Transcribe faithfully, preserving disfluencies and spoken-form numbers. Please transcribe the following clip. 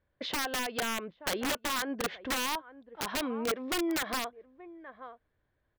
शालायां तैलपान् दृष्ट्वा अहं निर्विण्णः